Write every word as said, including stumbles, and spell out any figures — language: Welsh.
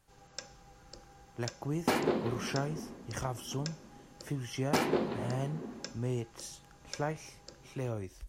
Lecwydd, Rwsiaidd, Uchafswm, Ffiwsiaidd, Mhen, Mêts, Lleill, Lleoedd.